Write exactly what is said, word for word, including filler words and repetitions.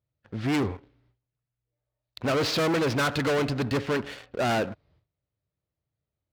view. Now, this sermon is not to go into the different uh,